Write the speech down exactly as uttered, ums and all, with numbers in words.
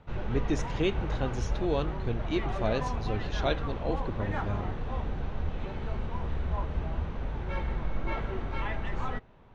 Mit diskreten Transistoren können ebenfalls solche Schaltungen aufgebaut werden.